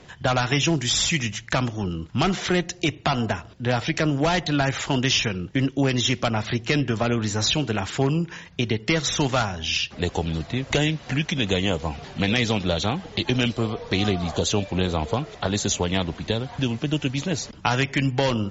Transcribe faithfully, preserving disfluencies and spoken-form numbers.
dans la région du sud du Cameroun. Manfred Epanda de l'African Wildlife Foundation, une O N G panafricaine de valorisation de la faune et des terres sauvages. Les communautés gagnent plus qu'ils ne gagnaient avant. Maintenant, ils ont de l'argent et eux-mêmes peuvent payer l'éducation pour leurs enfants, aller se soigner à l'hôpital, développer d'autres business. Avec une bonne